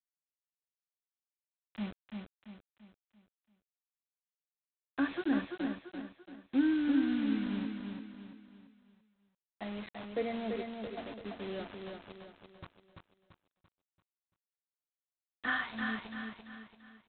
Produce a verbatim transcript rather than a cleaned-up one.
あ、そうなんですか。うーん。あれですか、プレミアムとかで聞いてるよ。はいはいはいはい。